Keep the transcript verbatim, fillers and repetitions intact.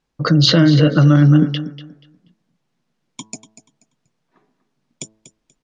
concerns at the moment.